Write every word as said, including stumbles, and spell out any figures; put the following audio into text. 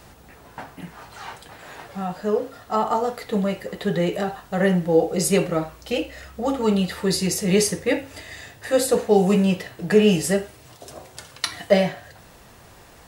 Uh, hello, uh, I like to make today a rainbow zebra cake. What we need for this recipe? First of all, we need grease, a